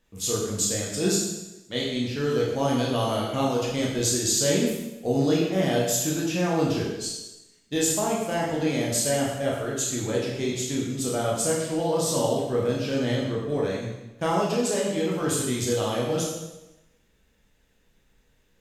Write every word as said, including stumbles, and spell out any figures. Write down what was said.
circumstances. Making sure the climate on a college campus is safe only adds to the challenges. Despite faculty and staff efforts to educate students about sexual assault prevention and reporting, colleges and universities in Iowa